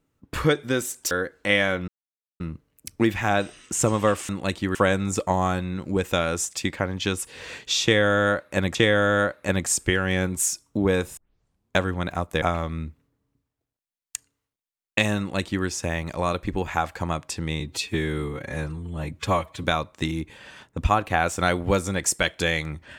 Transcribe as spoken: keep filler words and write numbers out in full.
put this to, and we've had some of our like you were friends on with us to kind of just share and share an experience with everyone out there. Um, and like you were saying, a lot of people have come up to me too and like talked about the the podcast, and I wasn't expecting